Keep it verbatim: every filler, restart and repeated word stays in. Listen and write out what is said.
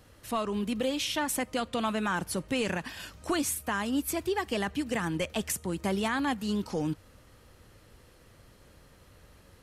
Forum di Brescia, sette otto nove marzo, per questa iniziativa che è la più grande expo italiana di incontri.